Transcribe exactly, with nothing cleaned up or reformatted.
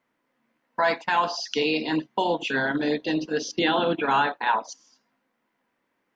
Frykowski and Folger moved into the Cielo Drive house.